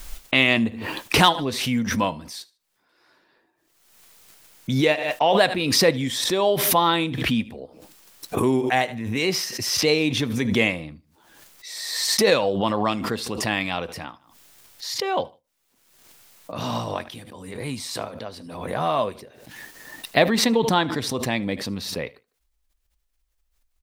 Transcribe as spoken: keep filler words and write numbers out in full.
and countless huge moments. Yet, all that being said, you still find people who, at this stage of the game, still want to run Chris Letang out of town. Still. Oh, I can't believe it. He so doesn't know it. Oh, every single time Chris Letang makes a mistake,